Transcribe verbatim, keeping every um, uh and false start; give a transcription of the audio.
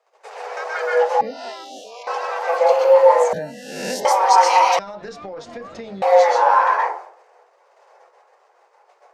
Now this boy is fifteen years old.